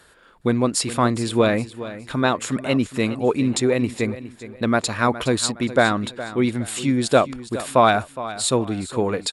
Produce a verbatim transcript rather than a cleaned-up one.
When once he find his way, come out from anything or into anything, no matter how close it be bound, or even fused up with fire, solder you call it.